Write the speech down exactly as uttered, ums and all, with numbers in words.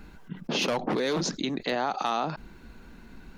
Shock waves in air are